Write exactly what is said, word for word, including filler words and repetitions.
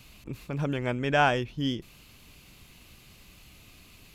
มันทำอย่างนั้นไม่ได้พี่